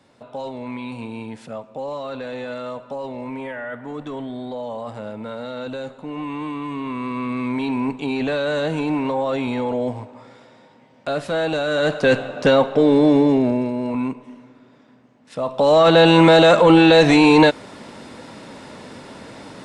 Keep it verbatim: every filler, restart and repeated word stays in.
قومه فقال يا قوم اعبدوا الله ما لكم من إله غيره أفلا تتقون فقال الملأ الذين